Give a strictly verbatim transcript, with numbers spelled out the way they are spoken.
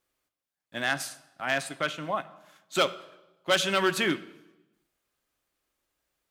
And ask, I ask the question, why? So, question number two.